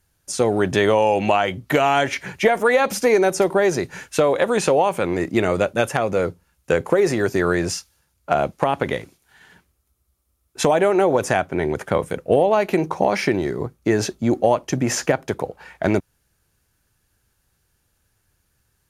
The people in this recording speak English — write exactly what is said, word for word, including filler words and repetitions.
So ridiculous. Oh my gosh, Jeffrey Epstein, that's so crazy. So every so often, you know, that, that's how the, the crazier theories uh, propagate. So I don't know what's happening with COVID. All I can caution you is you ought to be skeptical. And the